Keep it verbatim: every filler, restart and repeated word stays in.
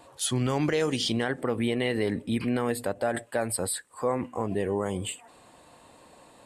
Su nombre original proviene del himno estatal Kansas, "Home on the Range".